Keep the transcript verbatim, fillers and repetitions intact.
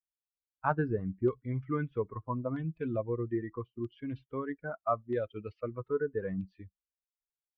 Ad esempio, influenzò profondamente il lavoro di ricostruzione storica avviato da Salvatore De Renzi.